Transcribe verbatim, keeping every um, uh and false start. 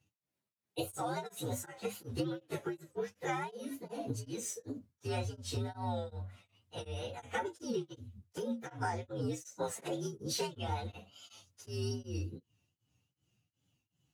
História, assim, só que assim, tem muita coisa por trás, né, disso, que a gente não... É, acaba que quem trabalha com isso consegue enxergar, né, que